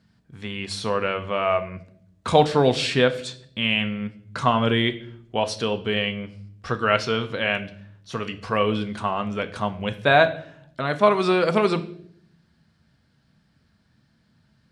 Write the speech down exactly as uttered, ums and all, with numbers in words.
the sort of um, cultural shift in comedy while still being progressive, and sort of the pros and cons that come with that. And I thought it was a I thought it was a